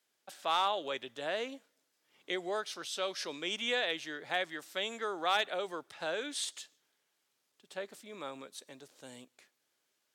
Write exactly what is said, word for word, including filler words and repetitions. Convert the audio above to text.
file away today. It works for social media as you have your finger right over post, to take a few moments and to think.